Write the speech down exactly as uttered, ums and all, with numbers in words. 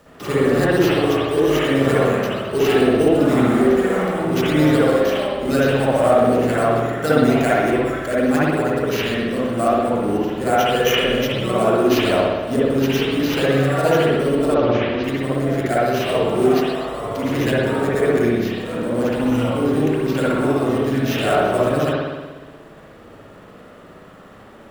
这个还是我是一个，我是我不理，我是一个，mas é uma forma musical também caiu, caiu mais de quarenta por cento de um lado para o outro, gasta diferente do trabalho musical. E é por isso que isso aí está ajudando para nós, que foram unificados os autores que fizeram o que foi feliz. Nós temos os outros tradutores, os outros iniciados,